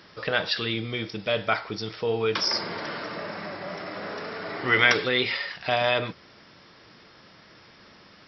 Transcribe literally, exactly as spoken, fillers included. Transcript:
I can actually move the bed backwards and forwards remotely. Um,